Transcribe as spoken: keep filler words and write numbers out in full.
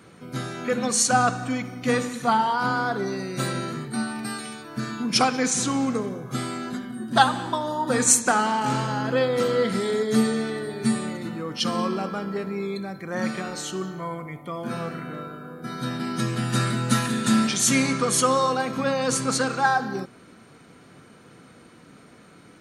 che non sa più che fare, non c'ha nessuno da molestare. Io c'ho la bandierina greca sul monitor, ci sito sola in questo serraglio